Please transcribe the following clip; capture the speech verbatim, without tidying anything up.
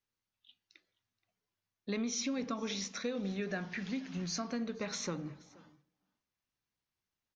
L'émission est enregistrée au milieu d'un public d'une centaine de personnes.